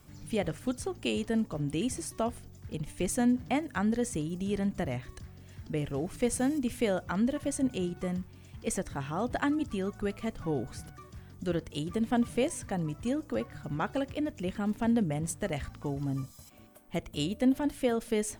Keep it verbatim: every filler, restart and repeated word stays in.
Via de voedselketen komt deze stof in vissen en andere zeedieren terecht. Bij roofvissen die veel andere vissen eten, is het gehalte aan methylkwik het hoogst. Door het eten van vis kan methylkwik gemakkelijk in het lichaam van de mens terechtkomen. Het eten van veel vis